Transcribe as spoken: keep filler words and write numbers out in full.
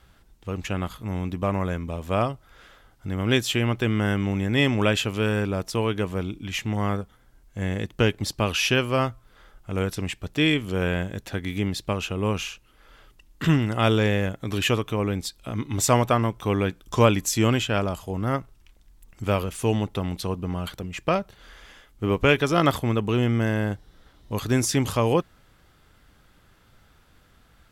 דברים שאנחנו דיברנו עליהם בעבר. אני ממליץ שאם אתם מעוניינים, אולי שווה לעצור רגע ולשמוע את פרק מספר שבע על היועץ המשפטי, ואת הגיגים מספר שלוש על הדרישות המשא ומתן הקואליציוני שהיה לאחרונה, והרפורמות המוצעות במערכת המשפט. ובפרק הזה אנחנו מדברים עם עורך דין שמחה רוט.